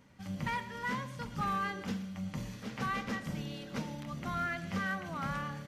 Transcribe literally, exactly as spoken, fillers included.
เป็ดและสุกรตายตาสีหัวก่อนข้าวหัว